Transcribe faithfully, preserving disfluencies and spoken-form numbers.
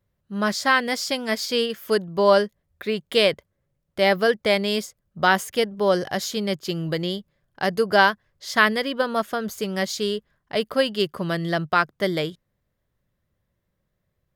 ꯃꯁꯥꯟꯅꯁꯤꯡ ꯑꯁꯤ football, cricket, table tennis, basketball ꯑꯁꯤꯅꯆꯤꯡꯕꯅꯤ, ꯑꯗꯨꯒ ꯁꯥꯟꯅꯔꯤꯕ ꯃꯐꯝꯁꯤꯡ ꯑꯁꯤ ꯑꯩꯈꯣꯏꯒꯤ ꯈꯨꯃꯟ ꯂꯝꯄꯥꯛꯇ ꯂꯩ꯫